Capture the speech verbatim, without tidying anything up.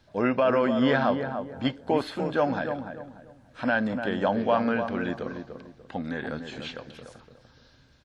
올바로 이해하고 믿고 순종하여 하나님께 영광을 돌리도록 복 내려 주시옵소서.